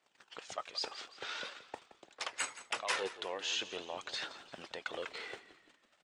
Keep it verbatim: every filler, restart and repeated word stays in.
Go fuck yourself. All the doors should be locked. Let me take a look.